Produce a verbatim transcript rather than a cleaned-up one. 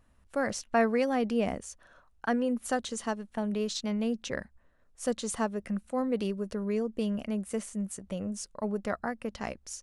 First, by real ideas, I mean such as have a foundation in nature, such as have a conformity with the real being and existence of things or with their archetypes,